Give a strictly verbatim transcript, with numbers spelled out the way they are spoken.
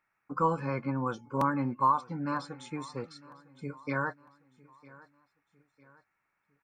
Goldhagen was born in Boston, Massachusetts, to Eric